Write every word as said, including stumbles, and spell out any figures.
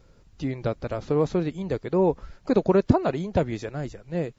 っていうんだったらそれはそれでいいんだけど、けどこれ単なるインタビューじゃないじゃんね。